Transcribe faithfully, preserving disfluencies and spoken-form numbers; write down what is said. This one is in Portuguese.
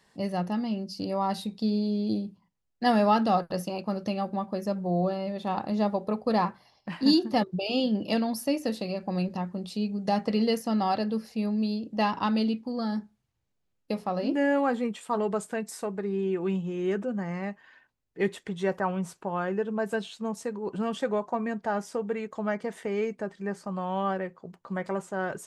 Exatamente. Eu acho que. Não, eu adoro, assim, aí quando tem alguma coisa boa, eu já, eu já vou procurar. E também, eu não sei se eu cheguei a comentar contigo, da trilha sonora do filme da Amélie Poulain. Eu falei? Não, a gente falou bastante sobre o enredo, né? Eu te pedi até um spoiler, mas a gente não chegou, não chegou a comentar sobre como é que é feita a trilha sonora, como, como é que ela se,